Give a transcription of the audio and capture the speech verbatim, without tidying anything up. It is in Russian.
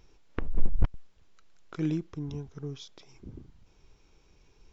клип не грусти